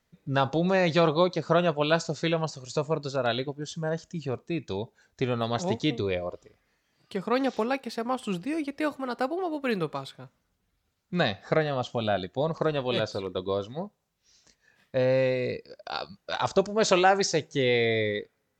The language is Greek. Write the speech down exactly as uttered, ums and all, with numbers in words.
Να πούμε, Γιώργο, και χρόνια πολλά στο φίλο μας τον Χριστόφορο τον Ζαραλίκο, ο οποίος σήμερα έχει τη γιορτή του, την ονομαστική oh. του εόρτη. Και χρόνια πολλά και σε εμάς τους δύο, γιατί έχουμε να τα πούμε από πριν το Πάσχα. Ναι, χρόνια μας πολλά λοιπόν, χρόνια πολλά Έτσι. σε όλο τον κόσμο. Ε, αυτό που μεσολάβησε και